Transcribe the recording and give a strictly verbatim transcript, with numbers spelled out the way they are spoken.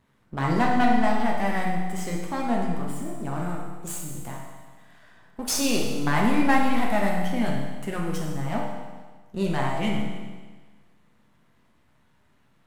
말랑말랑하다라는 뜻을 포함하는 것은 여러 있습니다. 혹시 만일만일하다라는 표현 들어보셨나요? 이 말은